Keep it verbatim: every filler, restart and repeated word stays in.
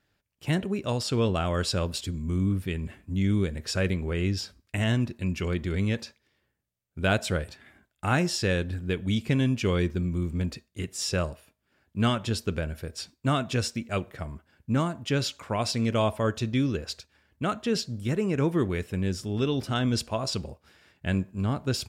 Can't we also allow ourselves to move in new and exciting ways and enjoy doing it? That's right. I said that we can enjoy the movement itself, not just the benefits, not just the outcome, not just crossing it off our to-do list, not just getting it over with in as little time as possible, and not the